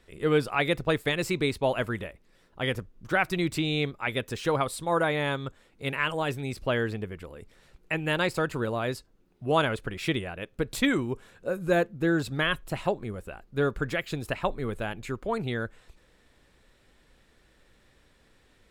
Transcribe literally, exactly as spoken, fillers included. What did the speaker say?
It was, I get to play fantasy baseball every day. I get to draft a new team. I get to show how smart I am in analyzing these players individually. And then I start to realize, one, I was pretty shitty at it, but two, uh, that there's math to help me with that. There are projections to help me with that. And to your point here,